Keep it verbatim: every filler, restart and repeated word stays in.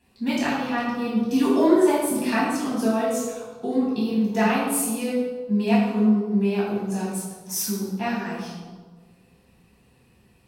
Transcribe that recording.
mit an die Hand geben, die du umsetzen kannst und sollst, um eben dein Ziel, mehr Kunden, mehr Umsatz zu erreichen.